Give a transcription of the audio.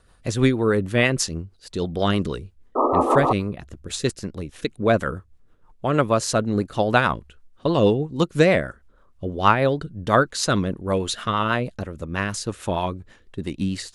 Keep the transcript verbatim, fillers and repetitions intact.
As we were advancing, still blindly, and fretting at the persistently thick weather, one of us suddenly called out, "Hello, look there!" A wild, dark summit rose high out of the mass of fog to the east